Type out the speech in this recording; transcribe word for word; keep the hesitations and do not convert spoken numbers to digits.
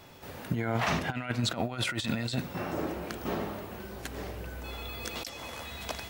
Your handwriting's got worse recently, has it?